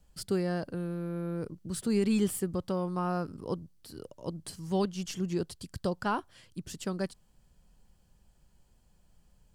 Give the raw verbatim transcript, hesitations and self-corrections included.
boostuje, yy, boostuje Reelsy, bo to ma od, odwodzić ludzi od TikToka i przyciągać